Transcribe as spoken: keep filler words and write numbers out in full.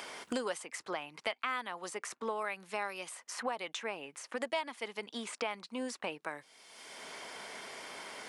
Lewis explained that Anna was exploring various sweated trades for the benefit of an East End newspaper.